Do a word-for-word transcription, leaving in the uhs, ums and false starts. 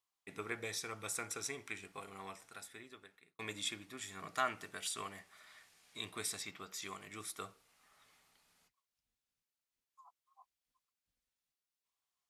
E dovrebbe essere abbastanza semplice poi una volta trasferito, perché come dicevi tu ci sono tante persone in questa situazione, giusto?